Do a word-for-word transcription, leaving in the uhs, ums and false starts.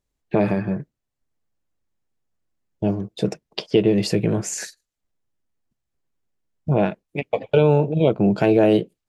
はいはいはい。なるほど。ちょっと聞けるようにしておきます。はい。やっぱこれも音楽も海外